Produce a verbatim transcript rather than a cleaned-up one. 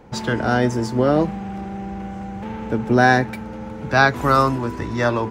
Mustard eyes as well. The black background with the yellow